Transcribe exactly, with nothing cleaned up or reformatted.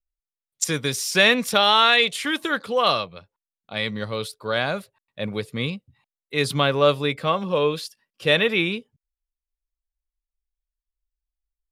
to the Sentai Truther Club. I am your host, Grav, and with me is my lovely co-host, Kennedy.